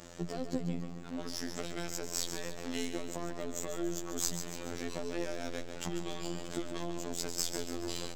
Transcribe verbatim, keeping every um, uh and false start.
D'Anthony, je suis vraiment satisfait. Les golfeurs golfeuses aussi. J'ai parlé avec tout le monde, tout le monde sont satisfaits de nous.